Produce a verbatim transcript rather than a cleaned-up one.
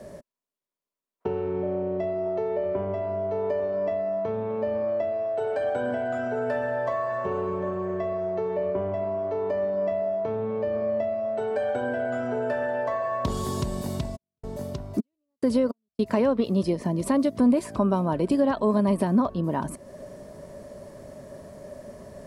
じゅうごにち火曜日にじゅうさんじさんじゅっぷんです。こんばんは。レディグラオーガナイザーの井村。